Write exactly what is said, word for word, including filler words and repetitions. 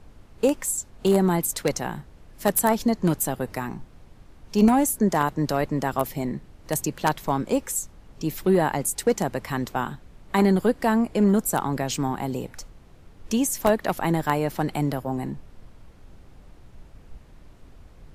X, ehemals Twitter, verzeichnet Nutzerrückgang. Die neuesten Daten deuten darauf hin, dass die Plattform X, die früher als Twitter bekannt war, einen Rückgang im Nutzerengagement erlebt. Dies folgt auf eine Reihe von Änderungen.